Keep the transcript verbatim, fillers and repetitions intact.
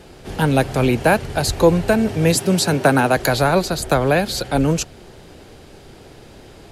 En l'actualitat es compten més d'un centenar de casals establerts en uns